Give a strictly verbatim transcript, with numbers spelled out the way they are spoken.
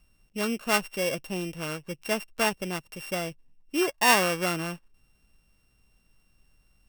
Young Crossjay attained her with just breath enough to say, "You are a runner."